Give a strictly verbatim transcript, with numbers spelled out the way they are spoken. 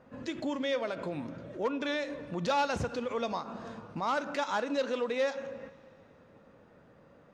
புத்தி கூர்மையை வளர்க்கும். ஒன்று முஜாலசத்துல் உலமா, மார்க்க அறிஞர்களுடைய